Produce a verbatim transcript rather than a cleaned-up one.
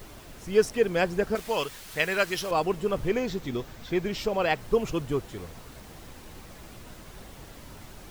সিএসকের match দেখার পর ফ্যানেরা যেসব আবর্জনা ফেলে এসেছিল সে দৃশ্য আমার একদম সহ্য হচ্ছিল না।